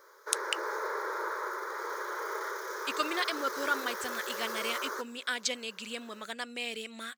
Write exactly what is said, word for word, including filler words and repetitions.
Ikumi na imwe kura maita na igana ria ikumi anja ni ngiri imwe magana meri ma